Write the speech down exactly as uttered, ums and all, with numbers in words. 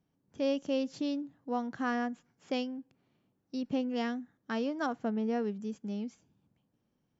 Tay Kay Chin Wong Kan Seng Ee Peng Liang are you not familiar with these names